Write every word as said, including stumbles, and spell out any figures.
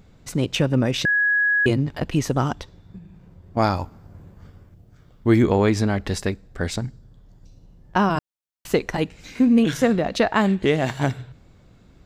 nature of emotion in a piece of art. Wow. Were you always an artistic person? Ah, uh, sick, like, needs so nurture. And yeah.